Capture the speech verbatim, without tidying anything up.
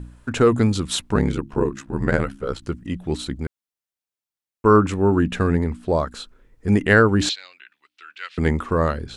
Tokens of spring's approach were manifest of equal significance. Birds were returning in flocks, and the air resounded with their deafening cries.